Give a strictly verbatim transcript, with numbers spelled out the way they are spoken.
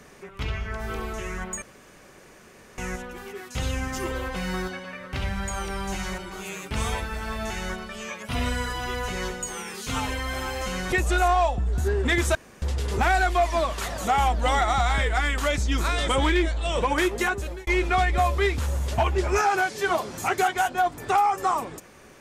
Get to the hole. Nigga say, line that motherfucker. Nah, bro, I, I, I ain't racing you. But when he, but when he got the nigga, he know he gonna beat. Oh, nigga, line that shit up. I got goddamn thousand dollars.